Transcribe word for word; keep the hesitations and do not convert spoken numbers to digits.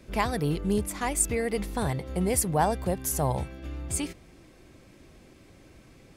Practicality meets high-spirited fun in this well-equipped Soul. See